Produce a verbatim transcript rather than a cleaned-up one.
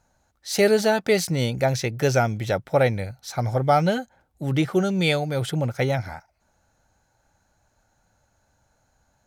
से रोजा पेजनि गांसे गोजाम बिजाब फरायनो सानह'रबानो उदैखौनो मेव-मेवसो मोनखायो आंहा।